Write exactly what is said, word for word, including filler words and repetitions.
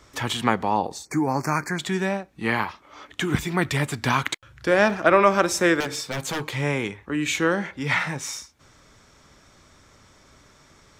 touches my balls. Do all doctors do that? Yeah. Dude, I think my dad's a doctor. Dad, I don't know how to say this. That's okay. Are you sure? Yes.